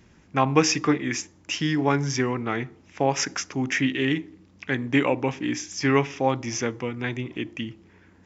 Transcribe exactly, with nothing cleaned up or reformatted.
number sequence is T one zero nine four six two three A and date of birth is zero four December nineteen eighty